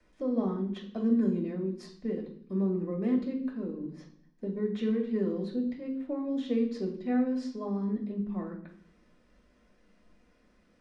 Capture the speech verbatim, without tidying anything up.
The launch of the Millionaire would spit among the romantic coves. The verdured hills would take formal shapes of terrace, lawn, and park.